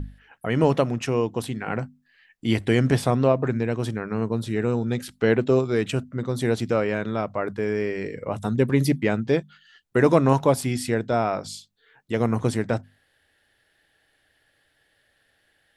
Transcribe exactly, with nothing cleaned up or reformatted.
A mí me gusta mucho cocinar y estoy empezando a aprender a cocinar. No me considero un experto, de hecho me considero así todavía en la parte de bastante principiante, pero conozco así ciertas, ya conozco ciertas